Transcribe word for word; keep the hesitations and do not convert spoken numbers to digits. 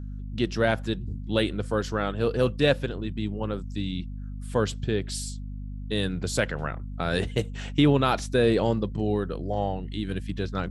get drafted late in the first round. He'll he'll definitely be one of the first picks in the second round. Uh, he will not stay on the board long, even if he does not